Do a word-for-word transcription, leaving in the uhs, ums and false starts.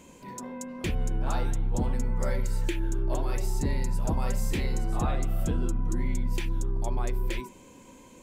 I won't embrace all my sins, all my sins. I feel a breeze on my face.